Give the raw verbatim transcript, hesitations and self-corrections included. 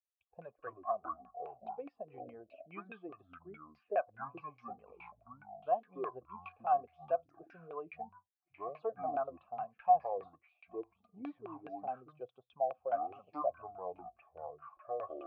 Penetrate Armor. Space Engineers uses a discrete step physics simulation. That means that each time it steps the simulation, a certain amount of time passes. Usually this time is just a small fraction of a second.